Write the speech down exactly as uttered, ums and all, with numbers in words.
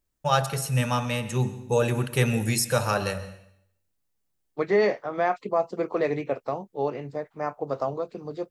आज के सिनेमा में जो बॉलीवुड के मूवीज का हाल है। मुझे मैं आपकी बात से बिल्कुल एग्री करता हूँ और इनफैक्ट मैं आपको बताऊंगा कि मुझे